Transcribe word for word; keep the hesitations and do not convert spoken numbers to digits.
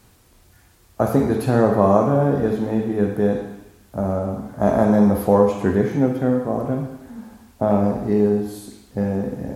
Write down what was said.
I think the Theravada is maybe a bit, uh, and then the forest tradition of Theravada uh, is uh,